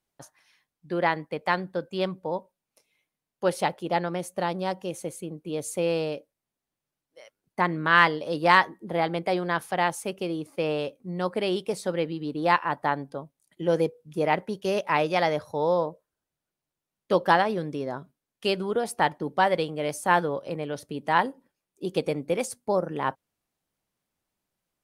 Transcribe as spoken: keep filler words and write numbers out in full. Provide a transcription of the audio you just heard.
durante tanto tiempo, pues Shakira no me extraña que se sintiese tan mal. Ella, realmente hay una frase que dice, no creí que sobreviviría a tanto. Lo de Gerard Piqué a ella la dejó tocada y hundida. Qué duro estar tu padre ingresado en el hospital y que te enteres por la